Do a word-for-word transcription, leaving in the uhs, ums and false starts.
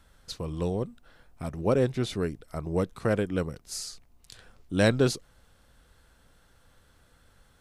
for loan, at what interest rate, and what credit limits. Lenders